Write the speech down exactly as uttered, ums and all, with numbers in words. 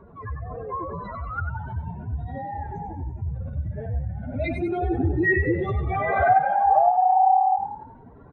Make some noise for T D T.